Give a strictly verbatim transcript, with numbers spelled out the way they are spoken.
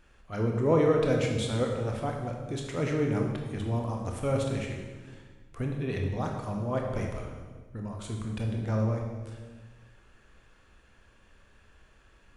I would draw your attention, sir, to the fact that this Treasury note is one of the first issue, printed in black on white paper, remarked Superintendent Galloway.